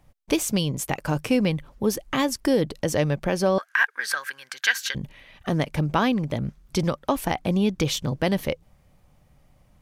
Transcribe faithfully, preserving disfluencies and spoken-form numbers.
This means that curcumin was as good as omeprazole at resolving indigestion, and that combining them did not offer any additional benefit.